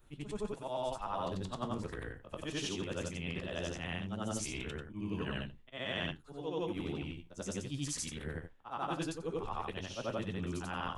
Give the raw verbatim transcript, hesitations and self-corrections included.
He took all out in hunger, officially designated as an enunciator, Lutheran, and colloquially as a geek speaker, out of his coat pocket and shut it in Luke's mouth.